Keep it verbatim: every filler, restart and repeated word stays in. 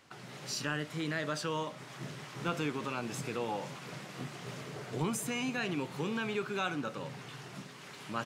知られていない場所だということなんですけど、温泉以外にもこんな魅力があるんだと